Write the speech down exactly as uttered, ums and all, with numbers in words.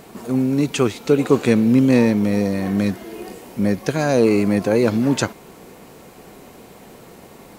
Un hecho histórico que a mí me, me, me, me trae y me traía muchas